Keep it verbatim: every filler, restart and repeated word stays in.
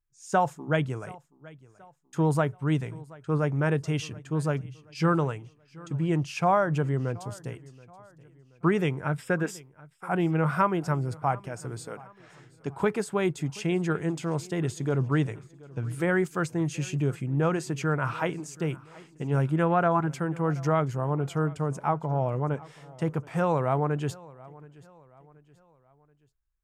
self-regulate. Tools like breathing, tools like meditation, tools like journaling, to be in charge of your mental state. Breathing, I've said this, I don't even know how many times in this podcast episode. The quickest way to change your internal state is to go to breathing. The very first thing that you should do, if you notice that you're in a heightened state and you're like, you know what, I want to turn towards drugs, or I want to turn towards alcohol, or I want to take a pill, or I want to just